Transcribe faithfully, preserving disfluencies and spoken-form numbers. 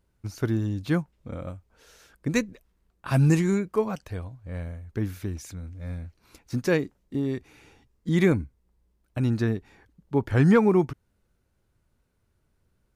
무슨 소리죠? 어. 근데 안 늙을 것 같아요. 예, 베이비페이스는. 예. 진짜 이 이름 아니 이제 뭐 별명으로